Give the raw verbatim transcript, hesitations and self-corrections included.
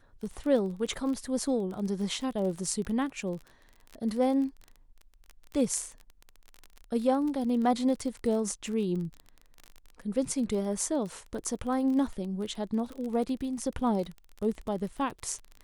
the thrill which comes to us all under the shadow of the supernatural, and then this, a young and imaginative girl's dream, convincing to herself, but supplying nothing which had not already been supplied both by the facts